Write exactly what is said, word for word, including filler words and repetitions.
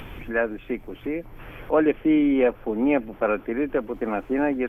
δύο χιλιάδες είκοσι όλη αυτή η αφωνία που παρατηρείται από την Αθήνα για